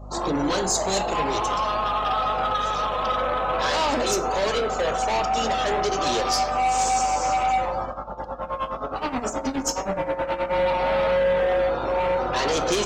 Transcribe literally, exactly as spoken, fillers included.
to one square kilometer. And it's been pouring for fourteen hundred years. And it is